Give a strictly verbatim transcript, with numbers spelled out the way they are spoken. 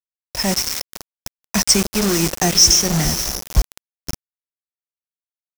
pell at ei gilydd ers llynedd.